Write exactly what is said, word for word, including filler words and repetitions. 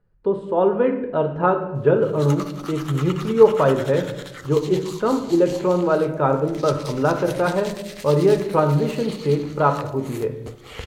तो सॉल्वेंट अर्थात जल अणु एक न्यूक्लियोफाइल है जो इस कम इलेक्ट्रॉन वाले कार्बन पर हमला करता है और यह ट्रांजिशन स्टेट प्राप्त होती है।